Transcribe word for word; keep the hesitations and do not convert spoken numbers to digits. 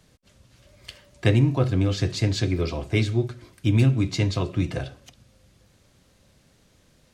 Tenim quatre mil set-cents seguidors al Facebook i mil vuit-cents al Twitter.